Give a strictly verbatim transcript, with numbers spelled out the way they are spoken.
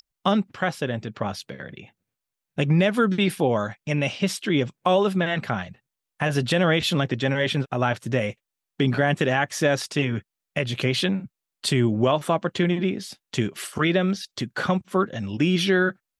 unprecedented prosperity. Like never before in the history of all of mankind has a generation like the generations alive today been granted access to education, to wealth opportunities, to freedoms, to comfort and leisure,